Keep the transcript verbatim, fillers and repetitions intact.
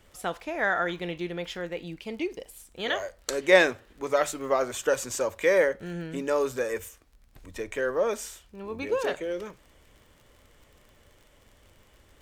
self-care are you going to do to make sure that you can do this, you know? Right. Again, with our supervisor stressing self-care, mm-hmm. he knows that if we take care of us, we'll, we'll be, be good. Able to take care of them.